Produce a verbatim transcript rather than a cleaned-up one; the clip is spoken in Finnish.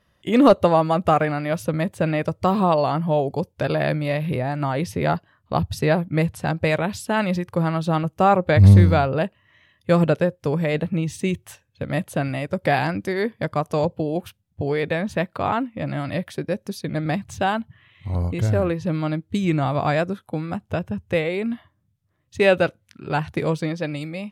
inhottavamman tarinan, jossa metsänneito tahallaan houkuttelee miehiä ja naisia, lapsia metsään perässään. Ja sitten kun hän on saanut tarpeeksi mm. syvälle johdatettua heidät, niin sit se metsänneito kääntyy ja katoo puuksi puiden sekaan. Ja ne on eksytetty sinne metsään. Okay. Ja se oli semmoinen piinaava ajatus, kun mä tätä tein. Sieltä lähti osin se nimi.